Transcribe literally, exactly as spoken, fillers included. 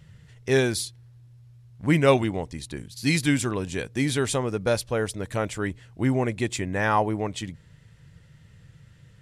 is we know we want these dudes. These dudes are legit. These are some of the best players in the country. We want to get you now. We want you to